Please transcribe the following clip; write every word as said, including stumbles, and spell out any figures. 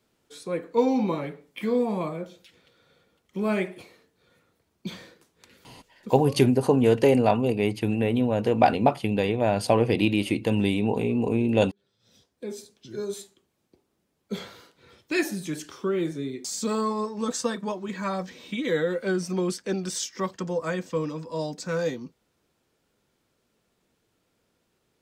It's like, oh my god. Like... Có một chứng tôi không nhớ tên lắm về cái chứng đấy, nhưng mà tôi bạn ấy mắc chứng đấy và sau đấy phải đi điều trị tâm lý mỗi mỗi lần. It's just this is just crazy. So looks like what we have here is the most indestructible iPhone of all time.